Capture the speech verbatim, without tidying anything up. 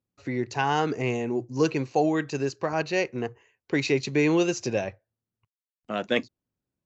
for your time and looking forward to this project, and I appreciate you being with us today. Uh, thanks.